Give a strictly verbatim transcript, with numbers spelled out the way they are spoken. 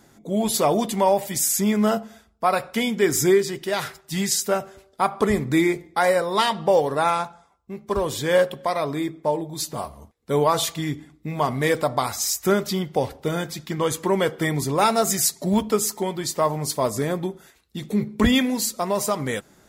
Curso, a última oficina para quem deseja, que é artista, aprender a elaborar um projeto para a Lei Paulo Gustavo. Então, eu acho que uma meta bastante importante que nós prometemos lá nas escutas quando estávamos fazendo e cumprimos a nossa meta.